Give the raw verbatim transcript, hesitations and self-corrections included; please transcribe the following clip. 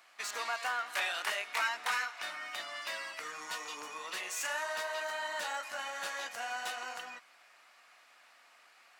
Jusqu'au matin, faire des coins-coins pour les sapins.